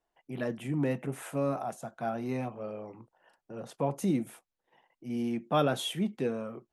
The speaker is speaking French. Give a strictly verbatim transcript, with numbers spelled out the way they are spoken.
Il a dû mettre fin à sa carrière, heu heu, sportive et par la suite, heu